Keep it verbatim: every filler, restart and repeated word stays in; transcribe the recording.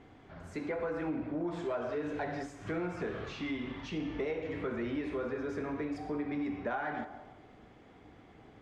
Você quer fazer um curso, às vezes a distância te, te impede de fazer isso, ou às vezes você não tem disponibilidade